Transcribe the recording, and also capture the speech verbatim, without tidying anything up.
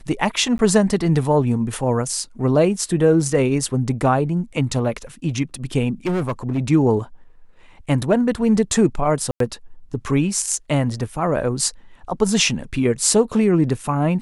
The action presented in the volume before us relates to those days when the guiding intellect of Egypt became irrevocably dual, and when between the two parts of it, the priests and the pharaohs, opposition appeared so clearly defined